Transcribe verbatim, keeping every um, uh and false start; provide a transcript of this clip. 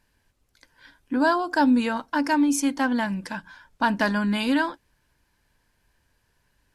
Luego cambió a camiseta blanca, pantalón negro